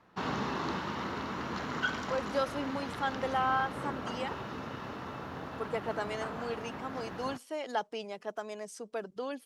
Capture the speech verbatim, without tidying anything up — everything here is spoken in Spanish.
Pues yo soy muy fan de la sandía, porque acá también es muy rica, muy dulce. La piña acá también es súper dulce.